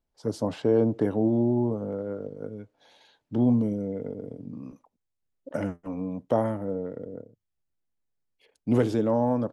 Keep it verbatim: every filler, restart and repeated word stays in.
Ça s'enchaîne, terreau, euh, boum, euh, euh, on part euh, Nouvelle-Zélande.